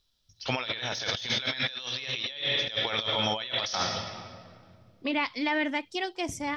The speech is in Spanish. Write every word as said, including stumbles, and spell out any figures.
¿Cómo la quieres hacer? ¿O simplemente dos días y ya, y de acuerdo a cómo vaya pasando? Mira, la verdad quiero que sea